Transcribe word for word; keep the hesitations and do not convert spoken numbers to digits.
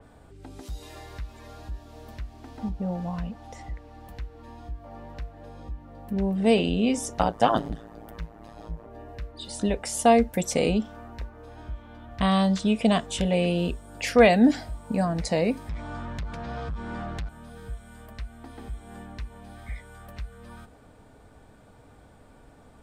Your white. Your V's are done. Just looks so pretty. And you can actually trim yarn too.